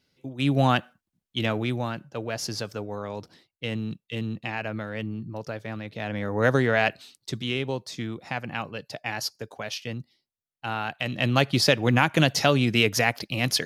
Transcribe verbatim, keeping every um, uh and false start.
we want, you know, we want the Wes's of the world in in Adam or in Multifamily Academy or wherever you're at to be able to have an outlet to ask the question. Uh, and and like you said, we're not going to tell you the exact answer.